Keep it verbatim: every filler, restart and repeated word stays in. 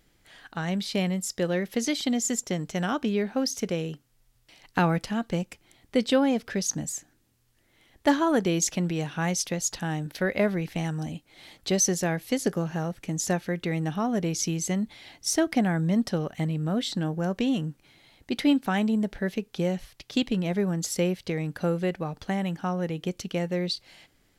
I'm Shannon Spiller, Physician Assistant, and I'll be your host today. Our topic, the joy of Christmas. The holidays can be a high-stress time for every family. Just as our physical health can suffer during the holiday season, so can our mental and emotional well-being. Between finding the perfect gift, keeping everyone safe during COVID while planning holiday get-togethers,